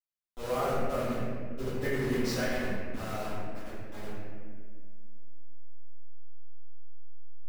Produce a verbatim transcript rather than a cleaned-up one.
a lot of um, the bigger league section. Uh,